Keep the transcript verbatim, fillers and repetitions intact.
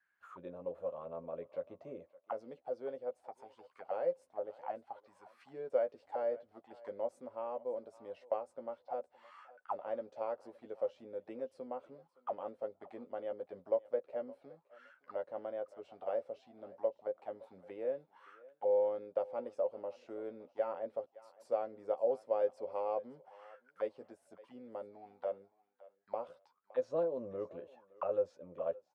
für den Hannoveraner Malik Diakité? Also mich persönlich hat es tatsächlich gereizt, weil ich einfach diese Vielseitigkeit wirklich genossen habe und es mir Spaß gemacht hat, an einem Tag so viele verschiedene Dinge zu machen. Am Anfang beginnt man ja mit den Blockwettkämpfen und da kann man ja zwischen drei verschiedenen Blockwettkämpfen wählen. Und da fand ich es auch immer schön, ja, einfach sozusagen diese Auswahl zu haben, welche Disziplin man nun dann macht. Es sei unmöglich, alles im gleichen